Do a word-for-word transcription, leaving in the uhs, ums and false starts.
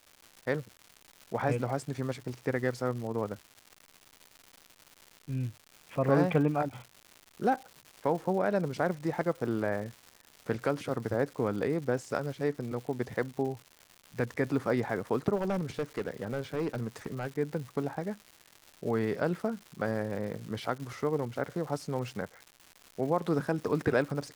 حلو. وحاسس حلو. لو حاسس ان في مشاكل كتيره جايه بسبب الموضوع ده. امم ف فالراجل كلم ألف. لا، فهو فهو قال انا مش عارف دي حاجه في ال في الكالتشر بتاعتكم ولا ايه، بس انا شايف انكم بتحبوا ده تجادلوا في اي حاجه. فقلت له والله انا مش شايف كده، يعني انا شايف انا متفق معاك جدا في كل حاجه، والفا آه، مش عاجبه الشغل ومش عارف ايه، وحاسس ان هو مش نافع. وبرضه دخلت قلت لالفا نفس